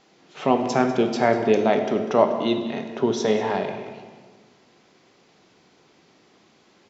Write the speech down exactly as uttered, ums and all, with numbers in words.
From time to time they like to drop in and to say hi.